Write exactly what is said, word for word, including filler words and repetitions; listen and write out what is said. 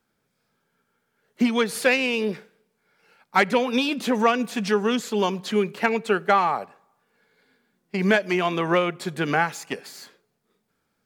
He was saying, I don't need to run to Jerusalem to encounter God. He met me on the road to Damascus.